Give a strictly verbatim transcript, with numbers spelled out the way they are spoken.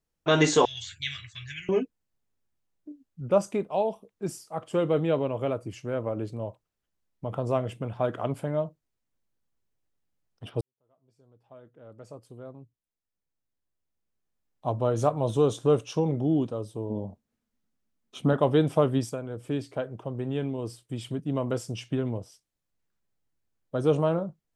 Dann nicht so auch jemanden vom Himmel holen? Das geht auch, ist aktuell bei mir aber noch relativ schwer, weil ich noch, man kann sagen, ich bin Hulk-Anfänger. Ich versuche gerade ein bisschen mit Hulk äh, besser zu werden. Aber ich sag mal so, es läuft schon gut. Also ich merke auf jeden Fall, wie ich seine Fähigkeiten kombinieren muss, wie ich mit ihm am besten spielen muss. Weißt du, was ich meine?